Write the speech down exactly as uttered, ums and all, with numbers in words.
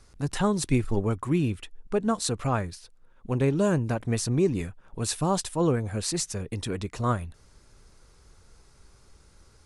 The townspeople were grieved but not surprised when they learned that Miss Amelia was fast following her sister into a decline.